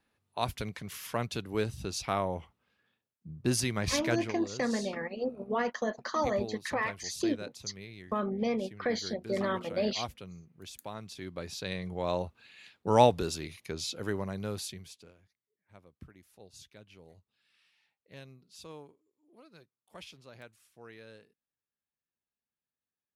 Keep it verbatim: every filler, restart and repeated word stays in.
often confronted with is how busy my schedule is. Anglican Seminary, Wycliffe College attracts students to me, from many Christian busy, denominations. I often respond to by saying, well, we're all busy because everyone I know seems to have a pretty full schedule. And so one of the questions I had for you